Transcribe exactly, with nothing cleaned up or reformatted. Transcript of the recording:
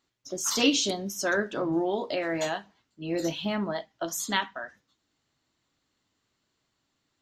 The station served a rural area near the hamlet of Snapper.